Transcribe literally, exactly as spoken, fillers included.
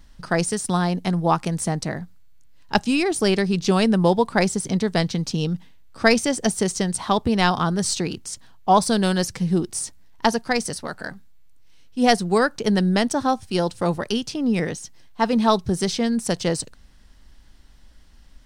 crisis line, and walk-in center. A few years later, he joined the mobile crisis intervention team, Crisis Assistance Helping Out on the Streets, also known as CAHOOTS, as a crisis worker. He has worked in the mental health field for over eighteen years, having held positions such as